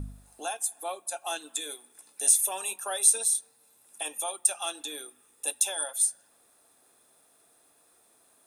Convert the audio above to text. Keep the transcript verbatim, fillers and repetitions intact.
Let's vote to undo this phony crisis and vote to undo the tariffs